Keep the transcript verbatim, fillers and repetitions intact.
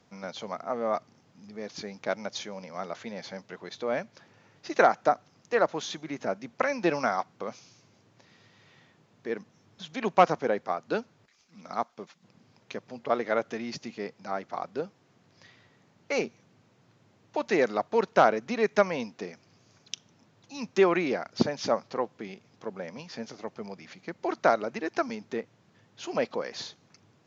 insomma aveva diverse incarnazioni, ma alla fine sempre questo è. Si tratta della possibilità di prendere un'app per, sviluppata per iPad, un'app che appunto ha le caratteristiche da iPad, e poterla portare direttamente, in teoria senza troppi problemi, senza troppe modifiche, portarla direttamente su macOS.